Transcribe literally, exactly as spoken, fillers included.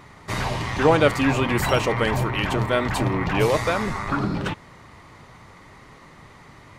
You're going to have to usually do special things for each of them to deal with them.